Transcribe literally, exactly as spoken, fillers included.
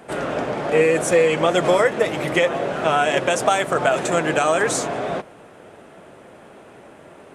It's a motherboard that you could get uh, at Best Buy for about two hundred dollars.